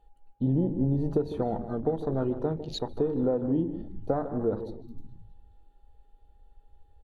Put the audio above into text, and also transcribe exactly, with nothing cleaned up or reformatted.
Il eut une hésitation, un bon samaritain qui sortait, la lui tint ouverte.